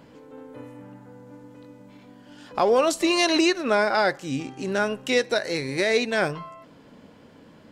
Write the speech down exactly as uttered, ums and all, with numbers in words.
A wonos tingen lir na aqui inang kita e gay nang